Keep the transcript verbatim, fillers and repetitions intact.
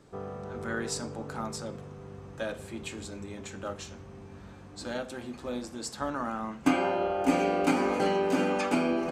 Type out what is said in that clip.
a very simple concept that features in the introduction. So after he plays this turnaround,